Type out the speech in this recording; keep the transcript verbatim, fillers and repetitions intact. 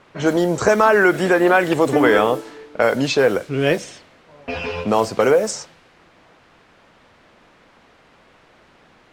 Je mime très mal le petit animal qu'il faut trouver, hein. Euh, Michel. Le S. Non, c'est pas le S.